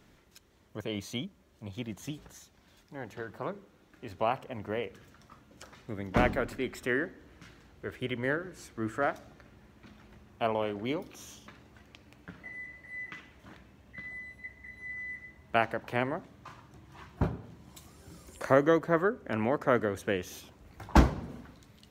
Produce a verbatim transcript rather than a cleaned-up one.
with A C and heated seats. And our interior color is black and gray. Moving back out to the exterior, we have heated mirrors, roof rack, alloy wheels, backup camera, cargo cover, and more cargo space.